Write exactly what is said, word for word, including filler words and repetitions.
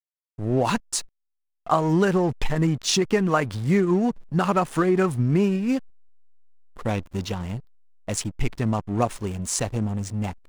What? A little penny chicken like you, not afraid of me?" cried the giant, as he picked him up roughly and set him on his neck.